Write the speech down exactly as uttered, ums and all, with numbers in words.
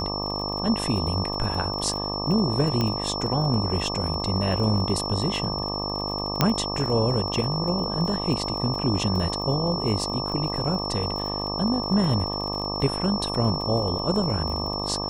and feeling, perhaps, no very strong restraint in their own disposition, might draw a general and a hasty conclusion that all is equally corrupted, and that men, different from all other animals,